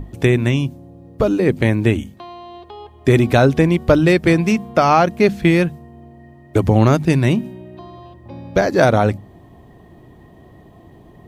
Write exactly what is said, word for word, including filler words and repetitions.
ते नहीं पल्ले पैंदे ही। तेरी गल ते नहीं पल्ले पैंदी, तार के फेर दबाउणा ते नहीं, बह जा रल।